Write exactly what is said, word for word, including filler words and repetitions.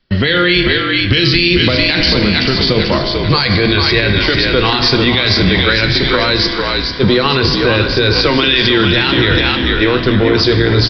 Very, very busy, but excellent trip so far. My goodness, yeah, the trip's been awesome. You guys have been great. I'm surprised, to be honest, that uh, so many of you are down here. The Orton boys are here this